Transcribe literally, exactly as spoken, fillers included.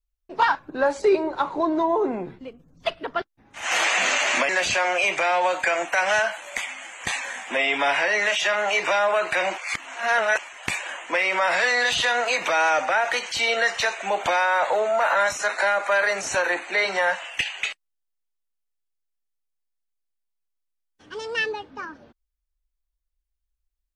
Pa! Lasing ako noon. Lintik na pala. May na siyang iba, wag kang tanga. May mahal na siyang iba, wag kang tanga. May mahal na siyang iba, bakit chinachat mo pa? Umaasa ka pa rin sa reply niya. Anong number to?